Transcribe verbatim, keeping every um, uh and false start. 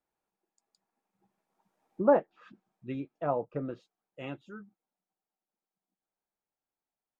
"Let's," the alchemist answered.